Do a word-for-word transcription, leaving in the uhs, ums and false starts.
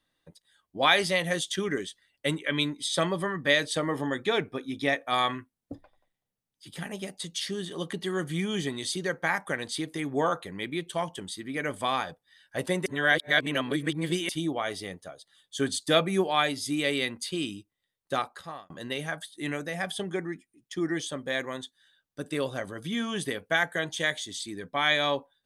Wise Ant has tutors. And, I mean, some of them are bad, some of them are good, but you get, um, you kind of get to choose, look at the reviews, and you see their background and see if they work, and maybe you talk to them, see if you get a vibe. I think that you're right, you know, T Wise Ant does. So it's W I Z A N T dot com. And they have, you know, they have some good tutors, some bad ones, but they all have reviews, they have background checks, you see their bio.